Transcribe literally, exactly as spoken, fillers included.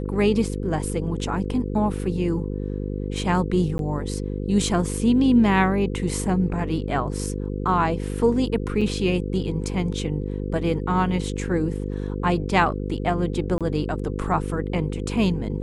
greatest blessing which I can offer you shall be yours. You shall see me married to somebody else. I fully appreciate the intention, but in honest truth, I doubt the eligibility of the proffered entertainment.